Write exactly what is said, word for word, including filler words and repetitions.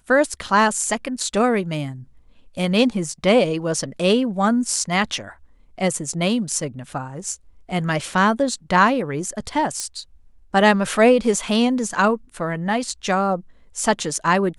first-class second-story man, and in his day was an A one snatcher, as his name signifies, and my father's diaries attest. But I'm afraid his hand is out for a nice job such as I would